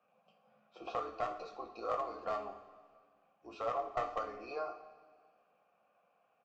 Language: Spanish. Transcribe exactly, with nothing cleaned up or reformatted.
Sus habitantes cultivaron el grano, usaron alfarería